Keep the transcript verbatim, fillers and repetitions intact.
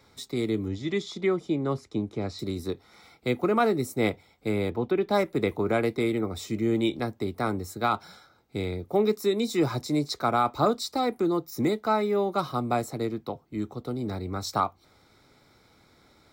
している無印良品のスキンケアシリーズ。えー、これまでですね、えー、ボトルタイプでこう売られているのが主流になっていたんですが、えー、今月にじゅうはちにちからパウチタイプの詰め替え用が販売されるということになりました。